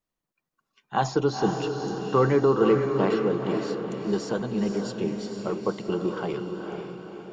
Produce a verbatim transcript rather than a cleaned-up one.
As a result, tornado-related casualties in the southern United States are particularly higher.